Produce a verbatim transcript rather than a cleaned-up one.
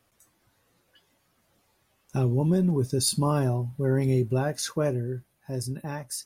A woman with a smile wearing a black sweater has an axe